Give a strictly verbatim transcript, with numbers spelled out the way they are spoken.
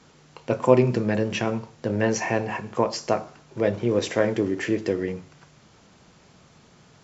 According to Madam Chang, the man's hand had got stuck when he was trying to retrieve the ring.